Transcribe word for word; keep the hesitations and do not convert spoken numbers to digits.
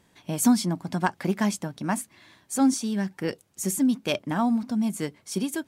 えー、孫子の言葉繰り返しておきます。孫子曰く、進みて名を求めず退